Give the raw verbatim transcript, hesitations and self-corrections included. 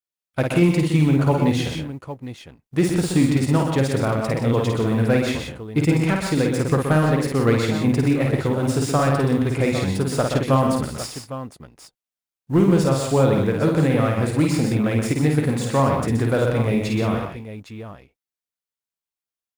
Akin to human cognition. This pursuit is not just about technological innovation. It encapsulates a profound exploration into the ethical and societal implications of such advancements. Rumors are swirling that OpenAI has recently made significant strides in developing A G I.